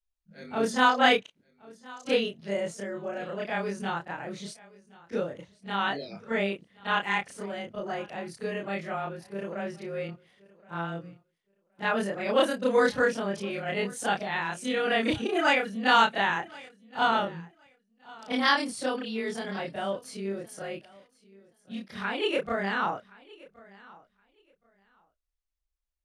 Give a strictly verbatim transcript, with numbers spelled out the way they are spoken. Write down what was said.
I was not like, state this or whatever. Like, I was not that. I was just good. Not yeah. great, not excellent, but like, I was good at my job. I was good at what I was doing. Um, that was it. Like, I wasn't the worst person on the team. I didn't suck ass. You know what I mean? Like, I was not that. Um, and having so many years under my belt, too, it's like, you kind of get burnt out.